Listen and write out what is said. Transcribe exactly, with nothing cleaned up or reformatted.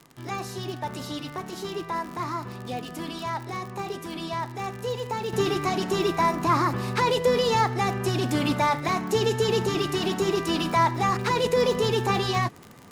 ラシリパティシリパティシリパンパやりトゥリアラタリトゥリアラティリタリティリタリティリタンタハリトゥリアラティリトゥリタラティリティリティリティリティリティリタラハリトゥリティリタリア